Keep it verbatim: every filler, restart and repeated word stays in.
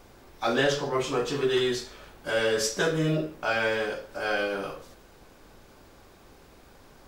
alleged corruption activities, uh, stealing uh, uh,